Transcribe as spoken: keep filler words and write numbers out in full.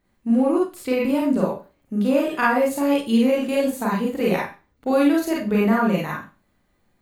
ᱢᱩᱲᱩᱫ ᱥᱴᱮᱰᱤᱭᱟᱢ ᱫᱚ ᱜᱮᱞ ᱟᱨᱮ ᱥᱟᱭ ᱤᱨᱟᱹᱞ ᱜᱮᱞ ᱥᱟᱹᱦᱤᱛ ᱨᱮᱭᱟᱜ ᱯᱳᱭᱞᱳ ᱥᱮᱫ ᱵᱮᱱᱟᱣ ᱞᱮᱱᱟ ᱾